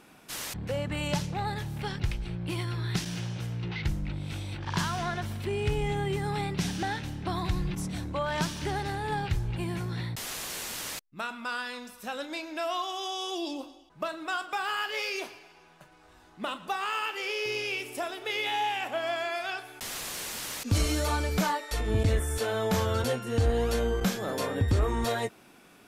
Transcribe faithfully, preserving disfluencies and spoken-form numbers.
Baby, I wanna fuck you. I wanna feel you in my bones. Boy, I'm gonna love you. My mind's telling me no, but my body, my body's telling me yes. Do you wanna fuck me? Yes, I wanna do. I wanna put my